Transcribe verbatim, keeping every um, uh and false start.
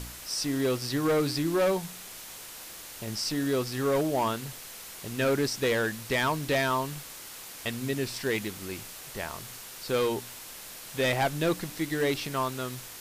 serial zero zero and serial zero one, and notice they are down down administratively down, so they have no configuration on them.